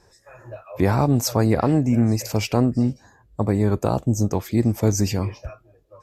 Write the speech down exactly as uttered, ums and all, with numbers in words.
Wir haben zwar Ihr Anliegen nicht verstanden, aber Ihre Daten sind auf jeden Fall sicher.